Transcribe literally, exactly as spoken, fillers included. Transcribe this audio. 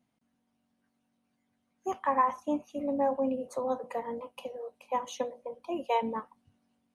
Tiqreɛtin tilmawin yettwaḍeggren akka d ukiɣ cemtent agama.